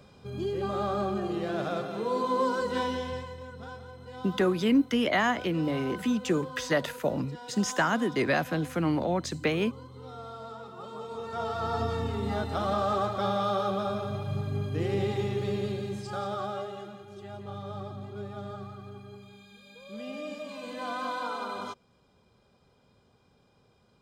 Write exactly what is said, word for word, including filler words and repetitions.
Douyin, det er en øh, videoplatform. Sådan startede det i hvert fald for nogle år tilbage.